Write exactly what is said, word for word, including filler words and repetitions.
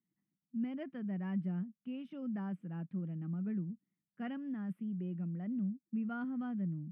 ಮೆರತದ ರಾಜ ಕೇಶೋದಾಸ್ ರಾಥೋರನ ಮಗಳು ಕರಮ್ನಾಸಿ ಬೇಗಂಳನ್ನು ವಿವಾಹವಾದನು.